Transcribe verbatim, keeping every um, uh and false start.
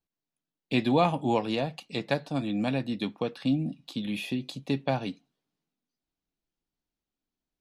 Édouard Ourliac est atteint d'une maladie de poitrine qui lui fait quitter Paris.